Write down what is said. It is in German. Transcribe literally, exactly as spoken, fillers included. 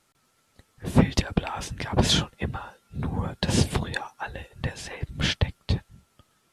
Filterblasen gab es schon immer, nur dass früher alle in derselben steckten.